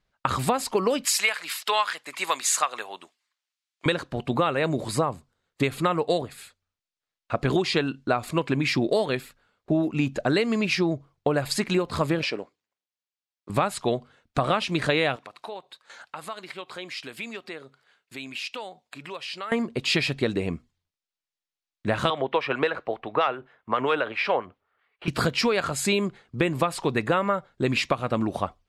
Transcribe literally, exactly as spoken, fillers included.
אך וסקו לא הצליח לפתוח את נתיב המסחר להודו. מלך פורטוגל היה מוחזב והפנה לו עורף. הפירוש של להפנות למישהו עורף הוא להתעלם ממישהו או להפסיק להיות חבר שלו. וסקו פרש מחיי ההרפתקות, עבר לחיות חיים שלווים יותר, ועם אשתו גידלו השניים את ששת ילדיהם. לאחר מותו של מלך פורטוגל, מנואל הראשון, התחדשו היחסים בין וסקו דה גאמה למשפחת המלוכה.